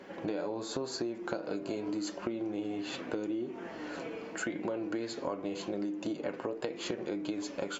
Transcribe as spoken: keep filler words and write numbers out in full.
They also safeguard against discriminatory treatment based on nationality and protection against exploitation.